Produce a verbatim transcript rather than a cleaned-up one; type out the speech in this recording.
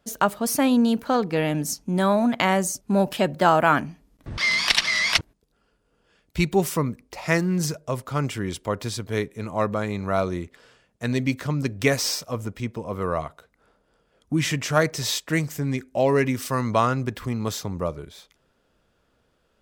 of Hosseini pilgrims known as Mokebdaran. People from tens of countries participate in Arba'in Rally, and they become the guests of the people of Iraq. We should try to strengthen the already firm bond between Muslim brothers.